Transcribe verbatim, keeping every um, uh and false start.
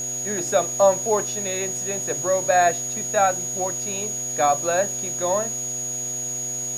due to some unfortunate incidents at Bro Bash two thousand fourteen. God bless. Keep going.